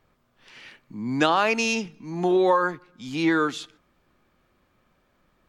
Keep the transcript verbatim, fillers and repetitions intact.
ninety more years